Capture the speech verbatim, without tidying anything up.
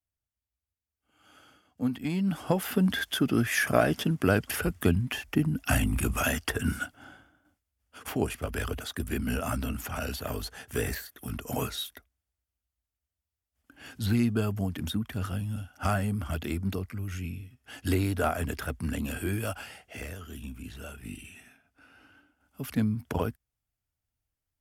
Und ihn hoffend zu durchschreiten bleibt vergönnt den Eingeweihten. Furchtbar wäre das Gewimmel andernfalls aus West und Ost. Seber wohnt im Souterrain, Heim hat eben dort Logis, Leder eine Treppenlänge höher, Hering vis-à-vis. Auf dem Brück